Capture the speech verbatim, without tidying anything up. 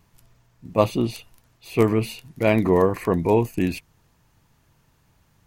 Buses service Bangor from both these